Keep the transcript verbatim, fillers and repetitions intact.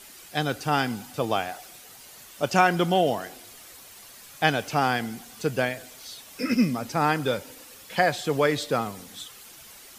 and a time to laugh, a time to mourn, and a time to dance, a time to cast away stones,